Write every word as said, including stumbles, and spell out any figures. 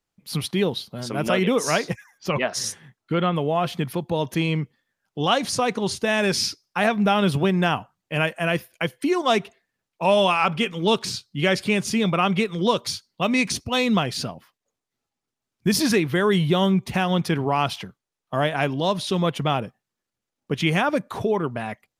some steals. And some that's nuggets. How you do it, right? So yes. Good on the Washington football team. Life cycle status, I have them down as win now. And I and I I feel like, oh, I'm getting looks. You guys can't see them, but I'm getting looks. Let me explain myself. This is a very young, talented roster. All right. I love so much about it. But you have a quarterback